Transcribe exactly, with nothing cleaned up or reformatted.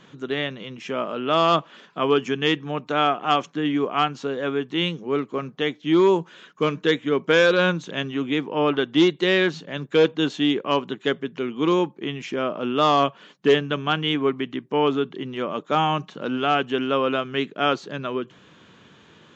Then, inshallah, our Junaid Mota, after you answer everything, will contact you, contact your parents, and you give all the details and courtesy of the Capital Group, inshallah. Then the money will be deposited in your account. Allah Jalla wala make us and our